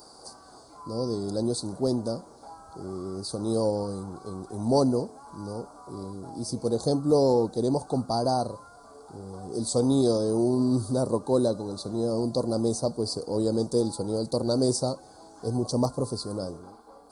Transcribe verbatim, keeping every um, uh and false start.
¿no? Del año cincuenta, eh, sonido en, en, en mono, ¿no? Eh, y si por ejemplo queremos comparar eh, el sonido de un, una rocola con el sonido de un tornamesa, pues obviamente el sonido del tornamesa es mucho más profesional, ¿no?